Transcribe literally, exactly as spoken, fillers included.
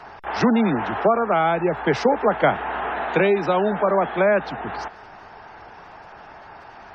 Juninho, de fora da área, fechou o placar. três a um para o Atlético.